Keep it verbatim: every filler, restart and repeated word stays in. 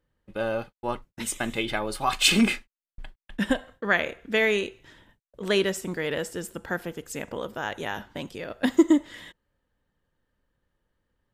uh, what we spent eight hours watching. Right. Very latest and greatest is the perfect example of that. Yeah, thank you.